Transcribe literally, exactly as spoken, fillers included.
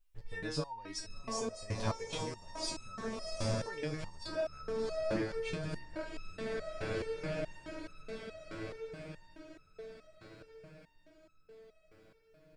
And as always, please send us any topics you would like to see covered, or any other comments for that matter. We appreciate the feedback.